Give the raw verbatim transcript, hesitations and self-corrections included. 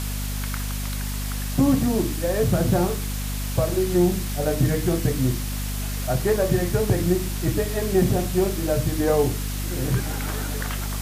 Toujours, il y a un sachant parmi nous à la direction technique. Parce que la direction technique était un échantillon de la C E D E A O.